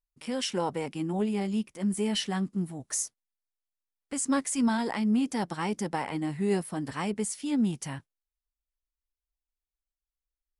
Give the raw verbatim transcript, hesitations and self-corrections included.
Kirschlorbeer-Genolie liegt im sehr schlanken Wuchs. Bis maximal ein Meter Breite bei einer Höhe von drei bis vier Meter.